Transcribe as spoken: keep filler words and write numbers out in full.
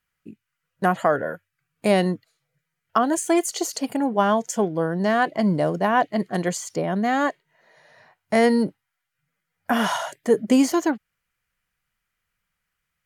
not harder. And honestly, it's just taken a while to learn that and know that and understand that. And uh, th- these are the